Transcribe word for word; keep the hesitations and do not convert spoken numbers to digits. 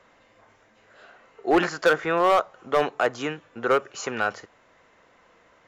улица Трофимова, дом один, дробь семнадцать.